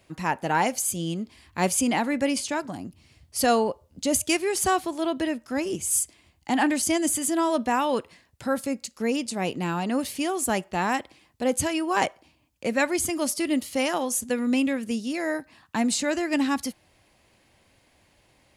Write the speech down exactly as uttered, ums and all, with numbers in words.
Pat, that I've seen, I've seen everybody struggling. So just give yourself a little bit of grace and understand this isn't all about perfect grades right now. I know it feels like that, but I tell you what, if every single student fails the remainder of the year, I'm sure they're going to have to